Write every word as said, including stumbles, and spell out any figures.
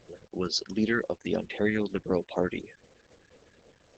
was leader of the Ontario Liberal Party.